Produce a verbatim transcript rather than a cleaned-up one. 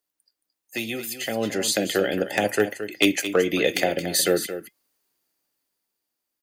The Youth Challenger Center and the Patrick H. Brady Academy serve